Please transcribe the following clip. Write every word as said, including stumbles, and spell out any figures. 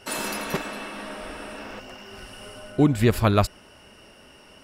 Und wir verlassen